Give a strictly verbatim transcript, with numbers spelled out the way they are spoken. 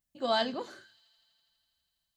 ¿O algo?